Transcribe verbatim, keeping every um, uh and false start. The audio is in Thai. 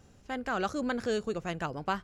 แฟนเก่าแล้วคือมันเคยคุยกับแฟนเก่าบ้างปะ